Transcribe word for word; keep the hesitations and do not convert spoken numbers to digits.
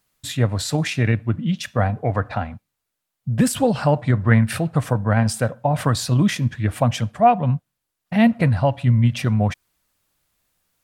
you have associated with each brand over time. This will help your brain filter for brands that offer a solution to your functional problem and can help you meet your emotional